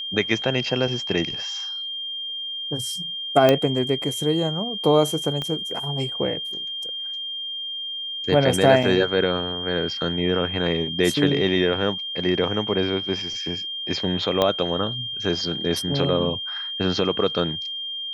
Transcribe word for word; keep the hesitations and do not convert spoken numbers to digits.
¿De qué están hechas las estrellas? Pues va a depender de qué estrella, ¿no? Todas están hechas. Ay, hijo de puta. Bueno, Depende de la está estrella, en. pero, pero son hidrógeno. y De hecho, el, Sí, el hidrógeno, el hidrógeno por eso pues, es, es- es un solo átomo, ¿no? O sea, Es, un es un sí. solo, es un solo protón.